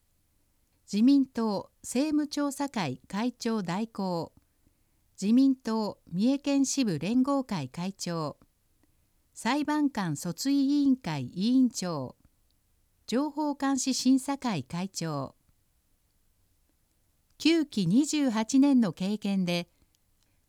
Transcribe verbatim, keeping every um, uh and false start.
自民党政務調査会会長代行、自民党三重県支部連合会会長、裁判官訴追委員会委員長、情報監視審査会会長。きゅうきにじゅうはちねんの経験で、